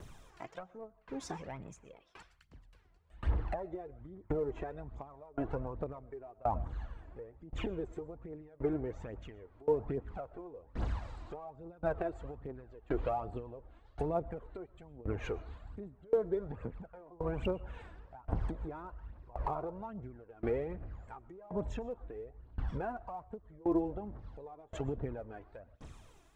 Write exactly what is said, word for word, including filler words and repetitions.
ətraflı bu sahibəni izləyək. Əgər bir ölkənin parlamentini oturan bir adam içində sübut eləyə bilmirsə ki, bu deputat olub, qazılar nətər sübut eləyəcək ki, qazı olub, bunlar qırx dörd gün vuruşub. Biz dörd il deputat olmuşuq. Arımdan gülürəm, biabırçılıqdır. Mən artıq yoruldum bunlara sübut eləməkdən.